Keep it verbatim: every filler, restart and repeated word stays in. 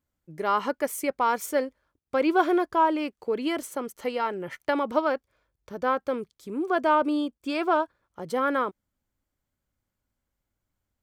ग्राहकस्य parcel परिवहनकाले courier संस्थया नष्टम् अभवत् तदा तं किं वदामीत्येव अजानाम्।